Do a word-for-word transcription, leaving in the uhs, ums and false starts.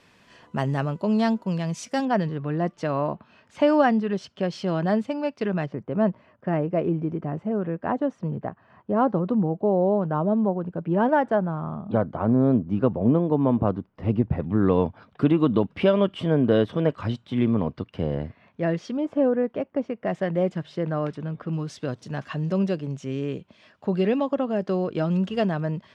만남은 꽁냥꽁냥 시간 가는 줄 몰랐죠. 새우 안주를 시켜 시원한 생맥주를 마실 때면 그 아이가 일일이 다 새우를 까줬습니다. 야, 너도 먹어. 나만 먹으니까 미안하잖아. 야, 나는 네가 먹는 것만 봐도 되게 배불러. 그리고 너 피아노 치는데 손에 가시 찔리면 어떡해. 열심히 새우를 깨끗이 까서 내 접시에 넣어주는 그 모습이 어찌나 감동적인지 고기를 먹으러 가도 연기가 나면